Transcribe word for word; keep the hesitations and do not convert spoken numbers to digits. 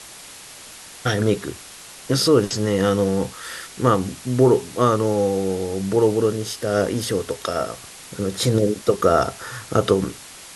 はい、メイク。そうですね。あの、まあ、ボロ、あの、ボロボロにした衣装とか、あの血のりとか、あと、